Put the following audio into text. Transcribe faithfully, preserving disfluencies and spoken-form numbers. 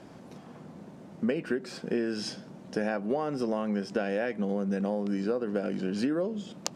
matrix is to have ones along this diagonal, and then all of these other values are zeros.